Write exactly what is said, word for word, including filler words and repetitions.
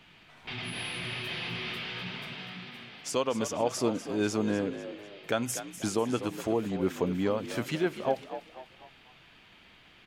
Sodom ist auch so, so eine ganz besondere Vorliebe von mir. Für viele auch